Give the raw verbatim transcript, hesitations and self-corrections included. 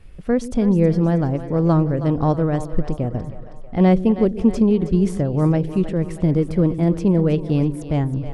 The first ten years of my life were longer than all the rest put together, and I think would continue to be so were my future extended to an Antinoachian span.